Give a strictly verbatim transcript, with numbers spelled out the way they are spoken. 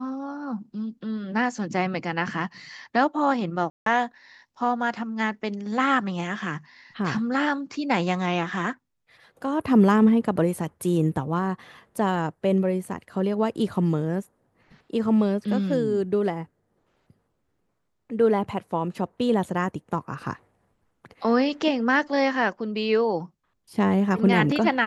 อ๋ออืมอืมน่าสนใจเหมือนกันนะคะแล้วพอเห็นบอกว่าพอมาทำงานเป็นล่ามอย่างเงี้ยค่ะค่ะ ทำล่ามที่ไหนยังไงอะคะก็ทำล่ามให้กับบริษัทจีนแต่ว่าจะเป็นบริษัทเขาเรียกว่าอีคอมเมิร์ซอีคอมเมิร์ซอืมก็คือดูแลดูแลแพลตฟอร์ม Shopee Lazada TikTok อะค่ะโอ้ยเก่งมากเลยค่ะคุณบิวใช่ค่ะเป็นงานที่คุณแหนมก็ถนัด